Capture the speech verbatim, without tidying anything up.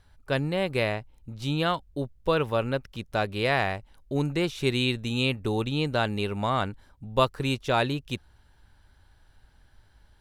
कन्नै गै, जि'यां उप्पर वर्णत कीता गेआ ऐ, उं'दे शरीर दियें डोरियें दा निर्माण बक्खरी चाल्ली कीता गेआ हा।